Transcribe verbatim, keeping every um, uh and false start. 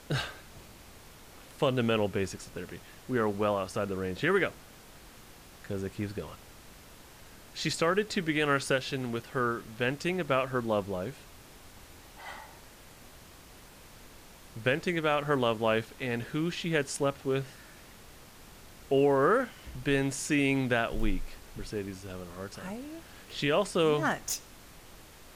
Fundamental basics of therapy. We are well outside the range. Here we go. Because it keeps going. She started to begin our session with her venting about her love life. Venting about her love life and who she had slept with or been seeing that week. Mercedes is having a hard time. I she also can't.